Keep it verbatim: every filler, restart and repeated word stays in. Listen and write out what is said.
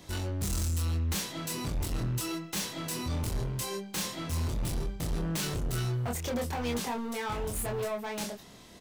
Od kiedy pamiętam, miałam zamiłowanie do